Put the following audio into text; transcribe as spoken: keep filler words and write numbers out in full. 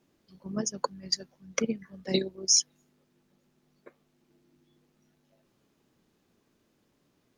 ngo maze akomereza ku ndirimbo ‘Ndayoboza’